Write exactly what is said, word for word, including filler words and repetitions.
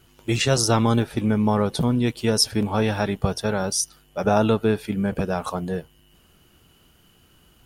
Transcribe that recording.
بیش از زمان فیلم ماراتن یکی از فیلمهای هری پاتر است و به علاوه فیلم پدرخوانده